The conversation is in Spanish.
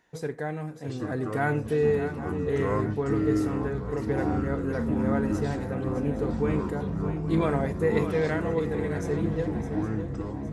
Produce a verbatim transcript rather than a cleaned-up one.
cercanos en Alicante, eh, pueblos que son de propia de la comunidad, de la comunidad valenciana, que están muy bonitos, Cuenca. Y bueno, este, este verano voy también a Sevilla.